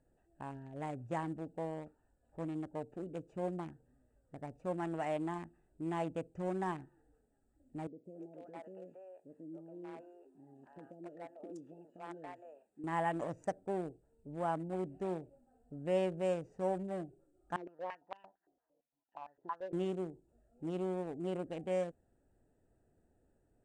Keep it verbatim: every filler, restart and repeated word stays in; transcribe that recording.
uh, la jambu ko kunin ko pui de choma la choma wa ena nai de tona nai de tona de nai nalan osaku wa mudu veve somu kaliraga niru niru niru kede